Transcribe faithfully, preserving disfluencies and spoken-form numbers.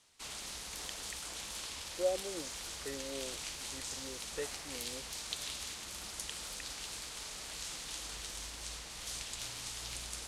Suamu ewo bibliotekni